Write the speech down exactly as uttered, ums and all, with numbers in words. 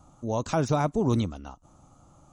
我看得出还不如你们呢。